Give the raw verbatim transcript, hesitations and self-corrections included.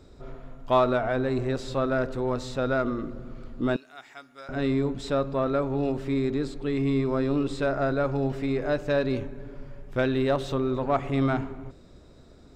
قال عليه الصلاة والسلام: من أحب أن يبسط له في رزقه وينسأ له في أثره فليصل رحمه.